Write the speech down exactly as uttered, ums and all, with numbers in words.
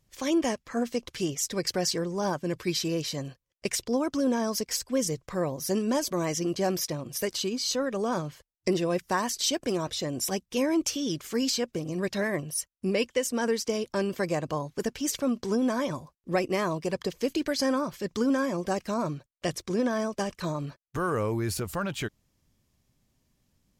Find that perfect piece to express your love and appreciation. Explore Blue Nile's exquisite pearls and mesmerizing gemstones that she's sure to love. Enjoy fast shipping options like guaranteed free shipping and returns. Make this Mother's Day unforgettable with a piece from Blue Nile. Right now, get up to fifty percent off at Blue Nile dot com. That's Blue Nile dot com. Burrow is a furniture...